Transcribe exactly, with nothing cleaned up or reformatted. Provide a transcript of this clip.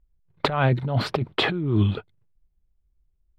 diagnostic tool